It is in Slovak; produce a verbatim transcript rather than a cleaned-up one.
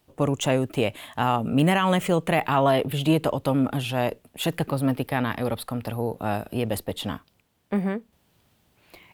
Porúčajú tie uh, minerálne filtre, ale vždy je to o tom, že všetká kozmetika na európskom trhu uh, je bezpečná. Uh-huh.